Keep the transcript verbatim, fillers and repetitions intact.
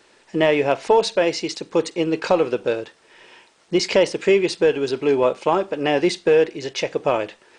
And now you have four spaces to put in the colour of the bird. In this case the previous bird was a blue-white flight, but now this bird is a checker pied.